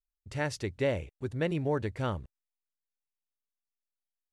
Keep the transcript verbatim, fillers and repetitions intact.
fantastic day, with many more to come.